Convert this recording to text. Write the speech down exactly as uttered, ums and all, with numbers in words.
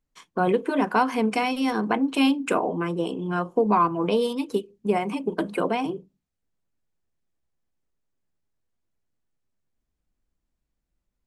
Rồi lúc trước là có thêm cái ờ, bánh tráng trộn mà dạng ờ, khô bò màu đen á chị, giờ em thấy cũng ít chỗ bán.